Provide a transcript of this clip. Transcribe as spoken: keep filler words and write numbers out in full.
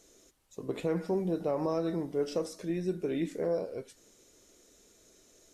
Zur Bekämpfung der damaligen Wirtschaftskrise berief er